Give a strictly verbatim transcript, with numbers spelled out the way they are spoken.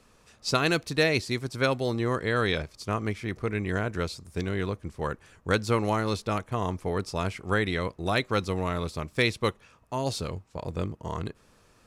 Sign up today. See if it's available in your area. If it's not, make sure you put in your address so that they know you're looking for it. redzonewireless.com forward slash radio. Like Red Zone Wireless on Facebook. Also, follow them on